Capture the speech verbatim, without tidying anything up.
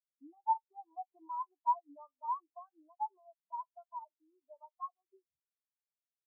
नगर के मुख्य मार्ग पर लॉकडाउन पर नगर में साफ सफाई की व्यवस्था देखी।